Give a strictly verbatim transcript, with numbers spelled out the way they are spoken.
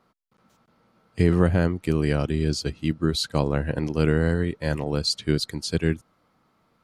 Avraham Gileadi is a Hebrew scholar and literary analyst who is considered